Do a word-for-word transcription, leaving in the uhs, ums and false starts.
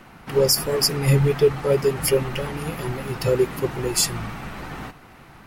It was first inhabited by the Frentani and Italic population.